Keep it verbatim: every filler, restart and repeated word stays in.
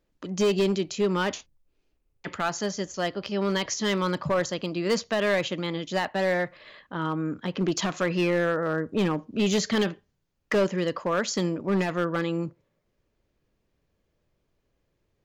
dig into too much process. It's like, okay, well, next time on the course I can do this better, I should manage that better, um, I can be tougher here, or, you know, you just kind of go through the course, and we're never running